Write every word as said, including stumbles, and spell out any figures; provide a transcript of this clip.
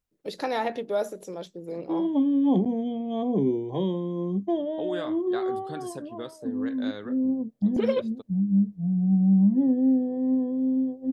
Ich kann ja Happy Birthday zum Beispiel singen auch. Oh ja, ja, du könntest Happy Birthday ra äh, rappen. Tatsächlich.